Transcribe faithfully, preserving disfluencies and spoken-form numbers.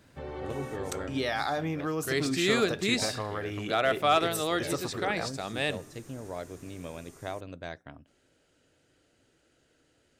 Little girl wearing Yeah, I mean, realistically, we showed that two-pack already. Got our it, Father and the Lord Jesus Christ. Amen. Taking a ride with Nemo and the crowd in the background.